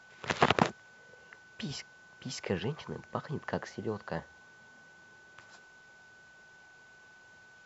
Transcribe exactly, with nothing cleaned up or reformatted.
Писька женщины пахнет как селедка.